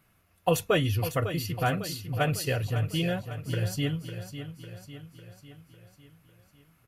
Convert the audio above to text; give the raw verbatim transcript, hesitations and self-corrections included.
Els països participants van ser Argentina, Brasil,